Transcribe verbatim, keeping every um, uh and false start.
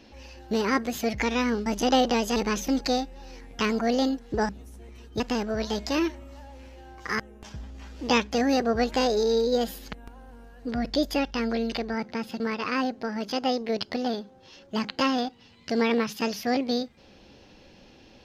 मैं अब सुर कर रहा हूँ। बजर डॉजर बात सुन के टांगोलिन बहुत लगता है। वो बोलता है क्या? डरते हुए वो बोलता है यस। वो टीचर टांगोलिन के बहुत पास तुम्हारा आई बहुत ज़्यादा ही ब्यूटीफुल है। लगता है तुम्हारा मार्शल सोल भी